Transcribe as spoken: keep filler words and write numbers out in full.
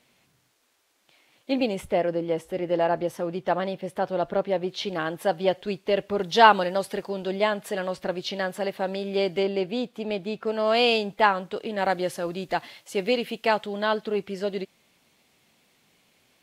Il Ministero degli Esteri dell'Arabia Saudita ha manifestato la propria vicinanza via Twitter. Porgiamo le nostre condoglianze e la nostra vicinanza alle famiglie delle vittime, dicono, e intanto in Arabia Saudita si è verificato un altro episodio di